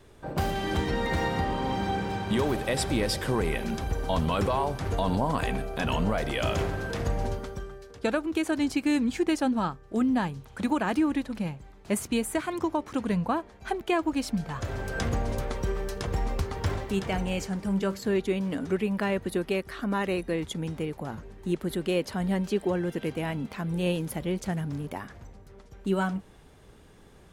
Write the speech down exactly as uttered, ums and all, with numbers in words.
You're with S B S Korean on mobile, online and on radio. 여러분께서는 지금 휴대전화, 온라인, 그리고 라디오를 통해 에스비에스 한국어 프로그램과 함께하고 계십니다. 이 땅의 전통적 소유주인 루링가이 부족의 카마렉을 주민들과 이 부족의 전현직 원로들에 대한 답례의 인사를 전합니다. 이와 함께